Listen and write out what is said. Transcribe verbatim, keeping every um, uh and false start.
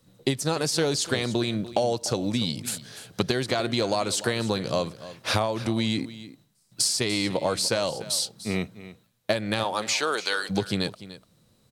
it's not necessarily scrambling all to leave, but there's got to be a lot of scrambling of how do we save ourselves? Mm-hmm. And now I'm sure they're looking at